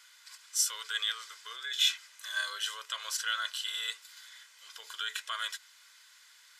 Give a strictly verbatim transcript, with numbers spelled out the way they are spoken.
Sou o Danilo do Bullet. É, hoje eu vou estar mostrando aqui um pouco do equipamento